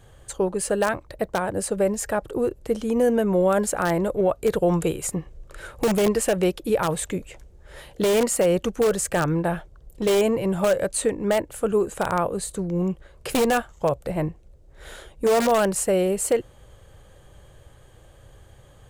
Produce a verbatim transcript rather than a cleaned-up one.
Trukket så langt, at barnet så vandskabt ud, det lignede med morens egne ord et rumvæsen. Hun vendte sig væk i afsky. Lægen sagde, du burde skamme dig. Lægen, en høj og tynd mand, forlod forarvet stuen. Kvinder, råbte han. Jordmoderen sagde selv,